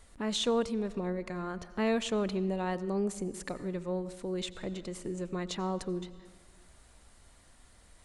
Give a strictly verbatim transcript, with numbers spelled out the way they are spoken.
I assured him of my regard. I assured him that I had long since got rid of all the foolish prejudices of my childhood.